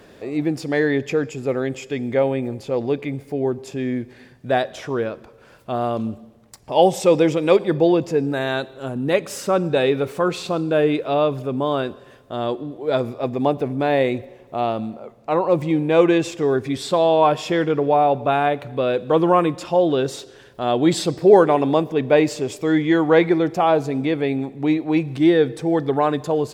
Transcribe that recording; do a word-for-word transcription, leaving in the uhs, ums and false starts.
even some area churches that are interested in going, and so looking forward to that trip. Um, also, there's a note in your bulletin that uh, next Sunday, the first Sunday of the month, uh, of, of the month of May, um, I don't know if you noticed or if you saw, I shared it a while back, but Brother Ronnie told us uh, we support on a monthly basis through your regular tithes and giving, we, we give toward the Ronnie Tullis